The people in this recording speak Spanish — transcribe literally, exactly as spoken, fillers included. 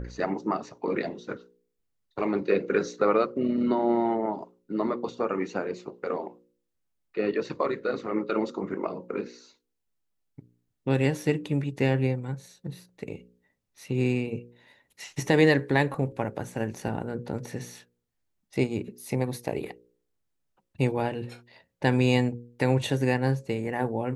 que seamos más, podríamos ser solamente tres. La verdad no, no me he puesto a revisar eso, pero que yo sepa ahorita solamente lo hemos confirmado tres. Podría ser que invite a alguien más. Este, sí, sí está bien el plan como para pasar el sábado, entonces sí, sí me gustaría. Igual, también tengo muchas ganas de ir a Walmart.